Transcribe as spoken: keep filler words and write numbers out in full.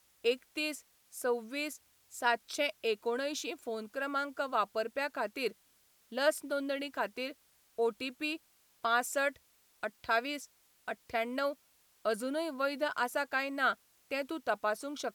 एकतीस सव्वीस सातशें एकुणअंयशीं फोन क्रमांक वापरप्या खातीर लस नोंदणी खातीर ओ.टी.पी. पांसठ अठ्ठावीस अठ्याण्णव अजूनय वैध आसा काय ना तें तूं तपासूंक शकता?